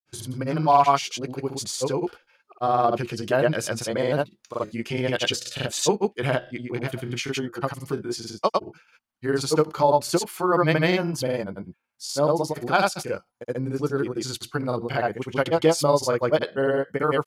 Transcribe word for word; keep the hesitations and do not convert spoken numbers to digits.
use man-washed liquid soap. Uh, because again, as a man, but you can't just have soap. It ha- you, you have to make sure you're comfortable. This is, oh, here's a soap called Soap for a Man's Man, and smells like Alaska. And this literally this is printed on the package, which I guess smells like, like bear, bear